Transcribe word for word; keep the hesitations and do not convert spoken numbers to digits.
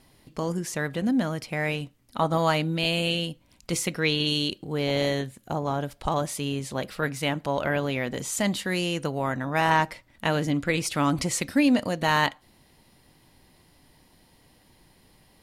people who served in the military, although I may disagree with a lot of policies, like, for example, earlier this century, the war in Iraq, I was in pretty strong disagreement with that.